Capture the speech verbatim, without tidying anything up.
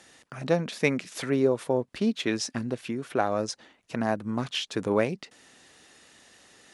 I don't think three or four peaches and a few flowers can add much to the weight.